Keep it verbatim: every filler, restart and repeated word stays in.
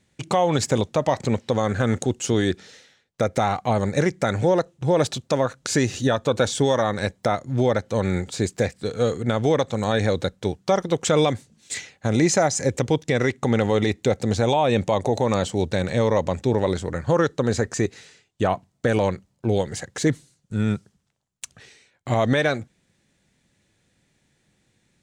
kaunistellut tapahtunutta, vaan hän kutsui tätä aivan erittäin huolestuttavaksi ja totesi suoraan, että vuodet on siis tehty, nämä vuodot on aiheutettu tarkoituksella. Hän lisäsi, että putkien rikkominen voi liittyä tämmöiseen laajempaan kokonaisuuteen Euroopan turvallisuuden horjuttamiseksi ja pelon luomiseksi. Mm. Meidän